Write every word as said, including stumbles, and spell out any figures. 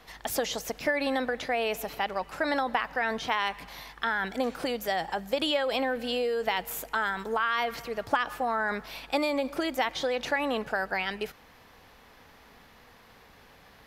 a social security number trace, a federal criminal background check. Um, it includes a, a video interview that's um, live through the platform, and it includes actually a training program before